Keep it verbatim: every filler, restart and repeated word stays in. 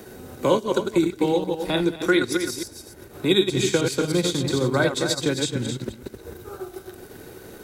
Both the people and the priests needed to show submission to a righteous judgment.